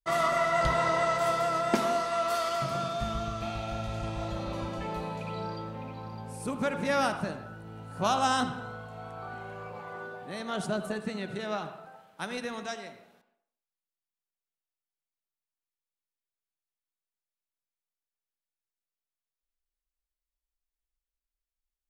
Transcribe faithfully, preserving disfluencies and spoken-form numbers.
Super pjevate. Hvala. Nema šta Cetinje pjeva. A mi idemo dalje.